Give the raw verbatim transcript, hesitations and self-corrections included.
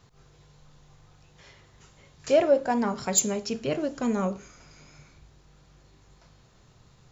первый канал хочу найти первый канал